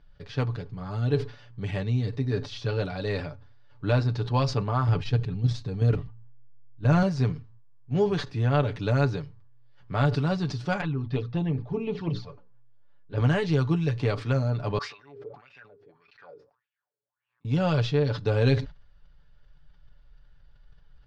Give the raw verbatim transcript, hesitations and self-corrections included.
شبكة معارف مهنية تقدر تشتغل عليها، ولازم تتواصل معها بشكل مستمر. لازم، مو باختيارك، لازم معناته لازم تتفاعل وتغتنم كل فرصة. لما اجي اقول لك يا فلان ابى استضيفك مثلا في بودكاست، يا شيخ دايركت